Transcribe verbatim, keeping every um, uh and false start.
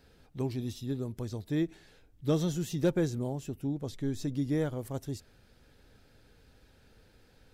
Donc j'ai décidé de me présenter dans un souci d'apaisement surtout, parce que ces guéguerres fratricides